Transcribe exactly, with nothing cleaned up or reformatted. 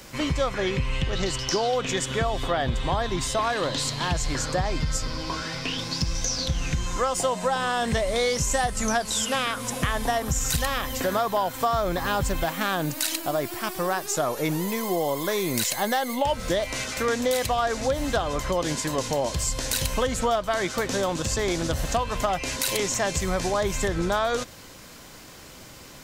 lovey-dovey with his gorgeous girlfriend, Miley Cyrus, as his date. Russell Brand is said to have snapped and then snatched a mobile phone out of the hand of a paparazzo in New Orleans and then lobbed it through a nearby window, according to reports. Police were very quickly on the scene and the photographer is said to have wasted no